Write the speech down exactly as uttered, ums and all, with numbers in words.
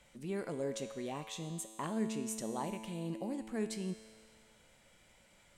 Severe allergic reactions, allergies to lidocaine or the protein